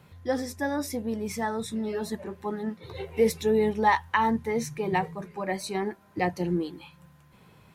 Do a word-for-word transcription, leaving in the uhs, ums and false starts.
Los Estados Civilizados Unidos se proponen destruirla antes que la corporación la termine.